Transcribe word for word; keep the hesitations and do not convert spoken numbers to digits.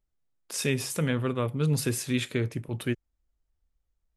Sim, isso também é verdade. Mas não sei se viste que tipo, o Twitter